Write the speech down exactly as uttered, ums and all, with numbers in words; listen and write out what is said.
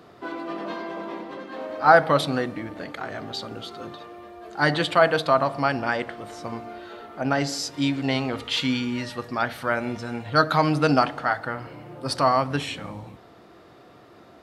I personally do think I am misunderstood. I just tried to start off my night with some a nice evening of cheese with my friends, and here comes the Nutcracker, the star of the show.